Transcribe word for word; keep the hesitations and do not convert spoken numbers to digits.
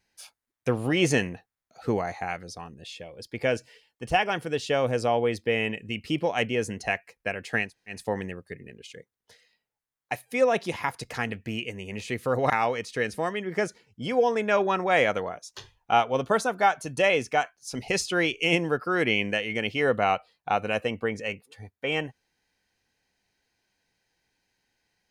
the reason who I have is on this show is because the tagline for the show has always been the people, ideas, and tech that are trans- transforming the recruiting industry. I feel like you have to kind of be in the industry for a while it's transforming because you only know one way otherwise. Uh, well, the person I've got today has got some history in recruiting that you're going to hear about uh, that I think brings a fan